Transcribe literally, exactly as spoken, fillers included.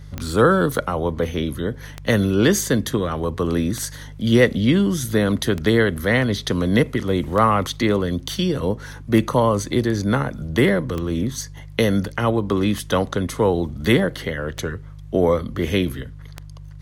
observe our behavior and listen to our beliefs, yet use them to their advantage to manipulate, rob, steal, and kill because it is not their beliefs and our beliefs don't control their character or behavior.